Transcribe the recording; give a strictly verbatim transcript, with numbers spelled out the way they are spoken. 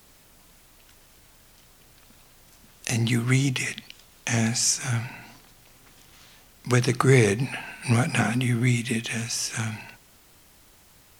And you read it as, um, with a grid and whatnot, you read it as um,